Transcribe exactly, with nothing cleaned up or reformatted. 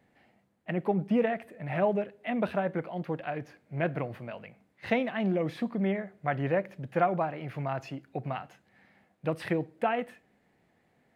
En er komt direct een helder en begrijpelijk antwoord uit met bronvermelding. Geen eindeloos zoeken meer, maar direct betrouwbare informatie op maat. Dat scheelt tijd